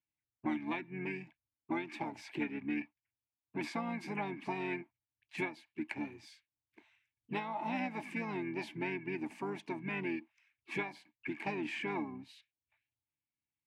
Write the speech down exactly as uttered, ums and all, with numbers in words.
or enlightened me, or intoxicated me, or songs that I'm playing just because. Now, I have a feeling this may be the first of many just because shows.